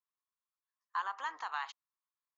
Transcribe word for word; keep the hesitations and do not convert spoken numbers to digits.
A la planta baixa